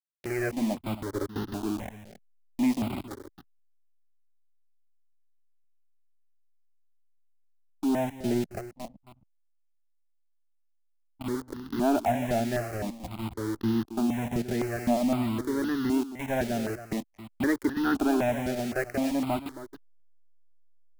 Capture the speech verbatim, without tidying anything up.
यार अनजाने मैंने कितना ट्राई लगा बंदा क्या मैंने